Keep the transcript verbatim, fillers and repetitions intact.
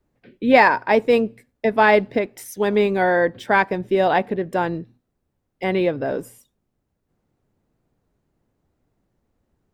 Yeah, I think if I had picked swimming or track and field, I could have done any of those.